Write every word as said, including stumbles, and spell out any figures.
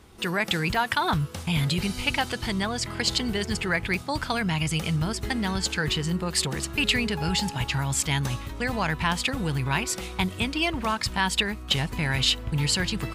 directory dot com. And you can pick up the Pinellas Christian Business Directory full-color magazine in most Pinellas churches and bookstores, featuring devotions by Charles Stanley, Clearwater pastor Willie Rice, and Indian Rocks pastor Jeff Parrish. When you're searching for